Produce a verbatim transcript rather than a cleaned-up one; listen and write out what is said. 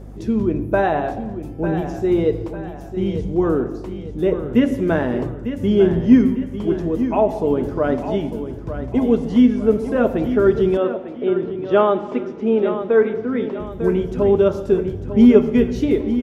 two and five when he said these words, let this mind be in you, which was also in Christ Jesus. It was Jesus himself encouraging us in John sixteen and thirty-three when he told us to be of good cheer.